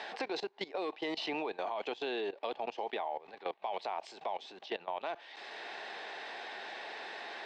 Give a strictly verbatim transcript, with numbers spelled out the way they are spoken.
这个是第二篇新闻的哈，就是儿童手表那个爆炸自爆事件哦。那